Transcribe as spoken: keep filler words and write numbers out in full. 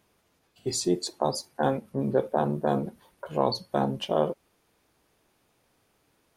He sits as an independent crossbencher.